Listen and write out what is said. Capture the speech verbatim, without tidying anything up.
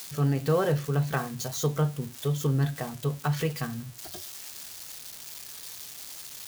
Fornitore fu la Francia, soprattutto sul mercato africano.